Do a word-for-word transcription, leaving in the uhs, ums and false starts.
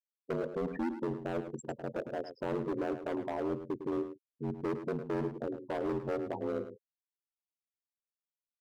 The entry inside is supported by strong demand from buyers seeking replacement homes and falling home buyers.